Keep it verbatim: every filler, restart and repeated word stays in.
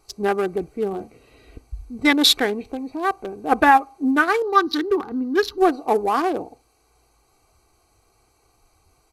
It's never a good feeling. Then a strange thing happened. About nine months into it, I mean, this was a while.